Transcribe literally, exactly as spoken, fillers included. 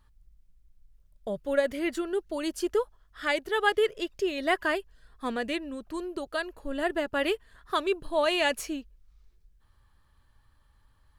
অপরাধের জন্য পরিচিত হায়দ্রাবাদের একটি এলাকায় আমাদের নতুন দোকান খোলার ব্যাপারে আমি ভয়ে আছি।